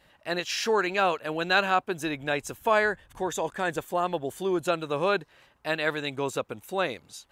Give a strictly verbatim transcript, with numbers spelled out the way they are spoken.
and it's shorting out. And when that happens, it ignites a fire. Of course, all kinds of flammable fluids under the hood, and everything goes up in flames.